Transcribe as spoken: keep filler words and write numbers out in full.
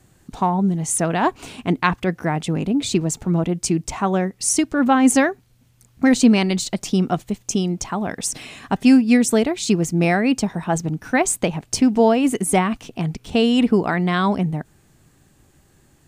Paul, Minnesota. And after graduating, she was promoted to teller supervisor, where she managed a team of fifteen tellers. A few years later, she was married to her husband, Chris. They have two boys, Zach and Cade, who are now in their